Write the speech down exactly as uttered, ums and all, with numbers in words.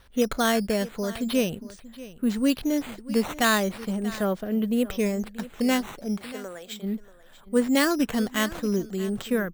He applied therefore to James, whose weakness, disguised to himself under the appearance of finesse and dissimulation, was now become absolutely incurable.